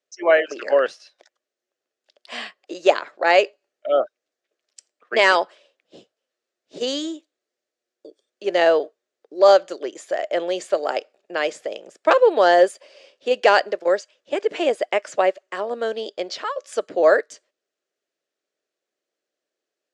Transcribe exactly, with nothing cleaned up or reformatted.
See why he was Weird. divorced. Yeah, right? Ugh. Creepy. Now, he, you know, loved Lisa, and Lisa liked nice things. Problem was, he had gotten divorced. He had to pay his ex-wife alimony and child support.